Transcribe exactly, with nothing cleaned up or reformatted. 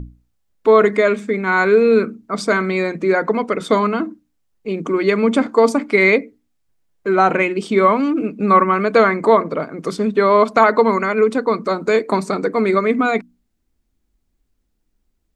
porque al final, o sea, mi identidad como persona incluye muchas cosas que la religión normalmente va en contra. Entonces yo estaba como en una lucha constante, constante conmigo misma de